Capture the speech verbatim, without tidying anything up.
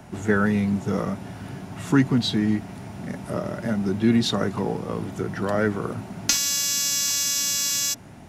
varying the frequency uh, and the duty cycle of the driver